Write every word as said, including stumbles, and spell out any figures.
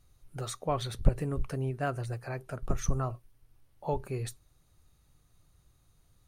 dels quals es pretén obtenir dades de caràcter personal o que es